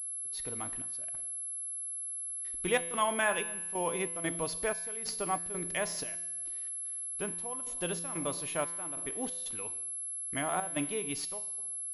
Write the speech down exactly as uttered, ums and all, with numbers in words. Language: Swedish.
skulle man kunna säga. Biljetterna och mer info hittar ni på specialisterna punkt se. Den tolfte december så kör stand-up i Oslo. Men jag har även gig i Stockholm.